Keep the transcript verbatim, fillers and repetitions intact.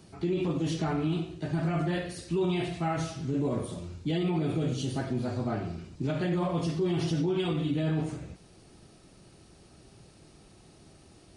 Tymi podwyżkami tak naprawdę splunie w twarz wyborcom. Ja nie mogę zgodzić się z takim zachowaniem. Dlatego oczekuję szczególnie od liderów